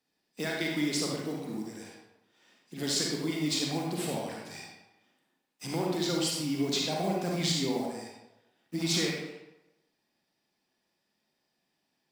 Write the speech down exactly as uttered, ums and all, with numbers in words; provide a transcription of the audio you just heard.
E anche qui sto per concludere. Il versetto quindici è molto forte, è molto esaustivo, ci dà molta visione. Lui dice: